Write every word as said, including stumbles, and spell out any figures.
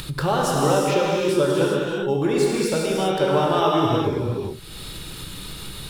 ખાસ મૂળાક્ષરનું સર્જન ઓગણીસમી સદીમાં કરવામાં આવ્યું હતું.